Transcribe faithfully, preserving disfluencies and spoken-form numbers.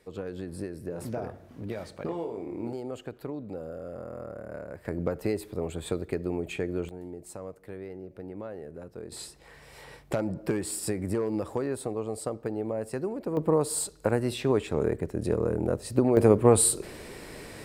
Продолжают жить здесь, в диаспоре. Да, в диаспоре. Ну, мне немножко трудно как бы ответить, потому что все-таки, я думаю, человек должен иметь самооткровение и понимание, да, то есть, там, то есть, где он находится, он должен сам понимать. Я думаю, это вопрос, ради чего человек это делает, да, то есть, я думаю, это вопрос...